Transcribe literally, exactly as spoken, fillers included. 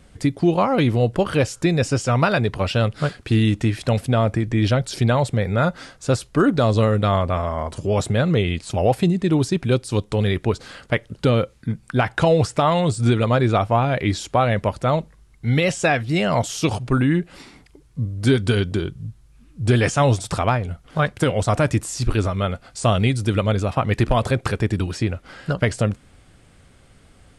tes coureurs, ils vont pas rester nécessairement l'année prochaine. Ouais. Puis tes, ton, tes, tes gens que tu finances maintenant, ça se peut que dans un dans, dans trois semaines, mais tu vas avoir fini tes dossiers, puis là, tu vas te tourner les pouces. Fait que t'as, la constance du développement des affaires est super importante, mais ça vient en surplus de... de, de de l'essence du travail. Là. Ouais. On s'entend, t'es ici présentement. Là. Ça en est du développement des affaires, mais t'es pas en train de traiter tes dossiers. Là. Non. Fait que c'est un